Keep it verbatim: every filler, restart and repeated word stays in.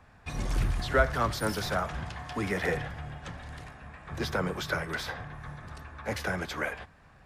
Stratcom sends us out. We get hit. This time it was Tigris. Next time it's Red.